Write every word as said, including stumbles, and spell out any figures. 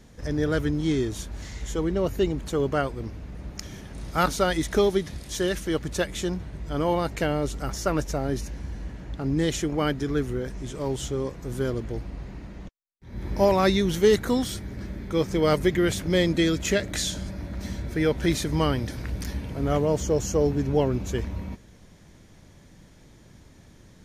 in eleven years, so we know a thing or two about them. Our site is COVID safe for your protection, and all our cars are sanitised, and nationwide delivery is also available. All our used vehicles go through our vigorous main deal checks for your peace of mind, and are also sold with warranty.